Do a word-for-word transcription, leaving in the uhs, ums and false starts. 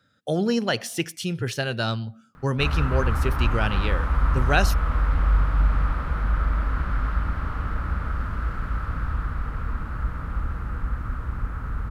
only like sixteen percent of them were making more than fifty grand a year. The rest.